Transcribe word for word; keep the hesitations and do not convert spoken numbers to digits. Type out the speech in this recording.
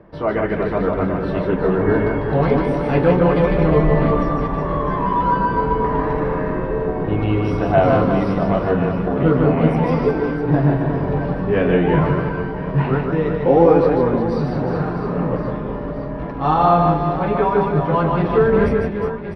So I gotta get this other hundred secret over here. Points? I don't know anything about points. He needs to have at least one hundred forty points. Yeah, there you go. Oh, this is Um, twenty dollars from John Fisher.